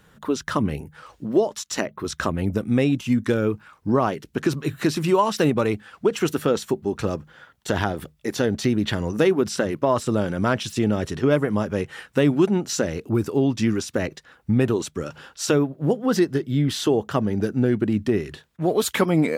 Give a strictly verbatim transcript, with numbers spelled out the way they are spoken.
was coming? What tech was coming that made you go, right? Because because if you asked anybody, which was the first football club to have its own T V channel, they would say Barcelona, Manchester United, whoever it might be. They wouldn't say, with all due respect, Middlesbrough. So what was it that you saw coming that nobody did? What was coming